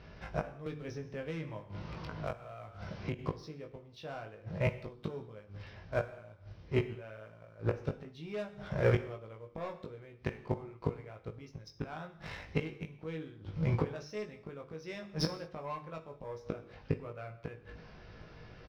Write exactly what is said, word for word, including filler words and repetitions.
Uh, noi presenteremo uh, il Consiglio provinciale entro ottobre uh, il, uh, la strategia uh, riguardo all'aeroporto, ovviamente col collegato business plan, e in, quel, in quella sede, in quell'occasione farò anche la proposta riguardante